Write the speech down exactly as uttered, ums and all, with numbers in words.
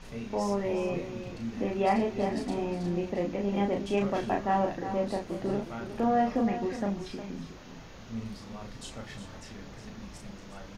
o de, de viajes en, en diferentes líneas del tiempo, el pasado, el presente, el futuro. Todo eso me gusta muchísimo.